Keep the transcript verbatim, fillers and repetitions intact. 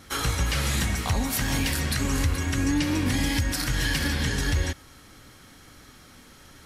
Envahir tout mon être.